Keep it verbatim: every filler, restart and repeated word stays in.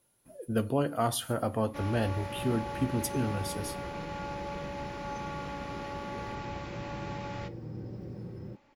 The boy asks her about the man who cured people's illnesses.